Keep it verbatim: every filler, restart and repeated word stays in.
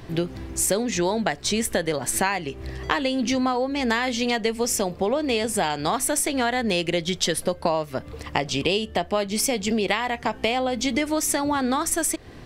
do São João Batista de La Salle, além de uma homenagem à devoção polonesa à Nossa Senhora Negra de Częstochowa. À direita pode-se admirar a capela de devoção à Nossa Senhora